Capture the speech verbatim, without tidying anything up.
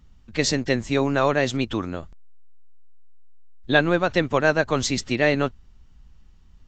que sentenció una hora es mi turno. La nueva temporada consistirá en